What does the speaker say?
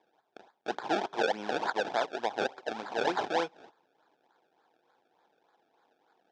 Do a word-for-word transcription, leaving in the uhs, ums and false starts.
begrüßt werden muss, weshalb überhaupt eine solche